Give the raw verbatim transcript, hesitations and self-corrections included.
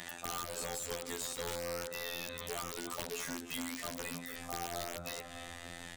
I was also at this store in one of the culture beauty company. Uh, they